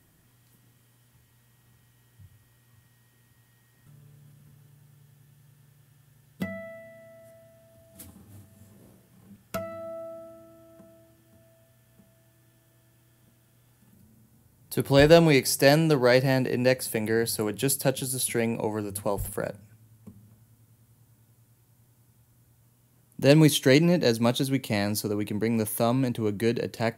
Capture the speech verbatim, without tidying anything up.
To play them, we extend the right-hand index finger so it just touches the string over the twelfth fret. Then we straighten it as much as we can so that we can bring the thumb into a good attack